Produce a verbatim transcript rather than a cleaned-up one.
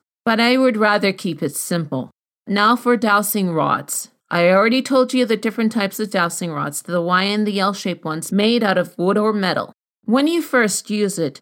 but I would rather keep it simple. Now for dowsing rods. I already told you the different types of dowsing rods, the Y and the L-shaped ones made out of wood or metal. When you first use it,